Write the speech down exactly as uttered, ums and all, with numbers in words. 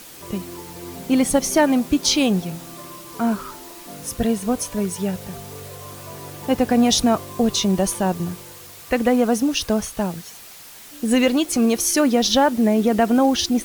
или с овсяным печеньем. Ах, с производства изъято. Это, конечно, очень досадно. Тогда я возьму, что осталось. Заверните мне все, я жадная, я давно уж не